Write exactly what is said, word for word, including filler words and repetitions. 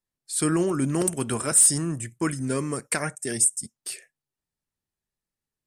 selon le nombre de racines du polynôme caractéristique.